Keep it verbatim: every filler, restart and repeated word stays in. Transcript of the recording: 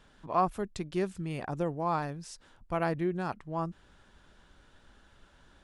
have offered to give me other wives, but I do not want